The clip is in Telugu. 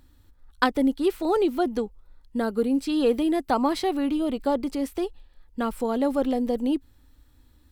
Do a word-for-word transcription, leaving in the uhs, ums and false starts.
అతనికి ఫోన్ ఇవ్వొద్దు. నా గురించి ఏదైనా తమాషా వీడియో రికార్డ్ చేస్తే నా ఫాలోవర్లందర్నీ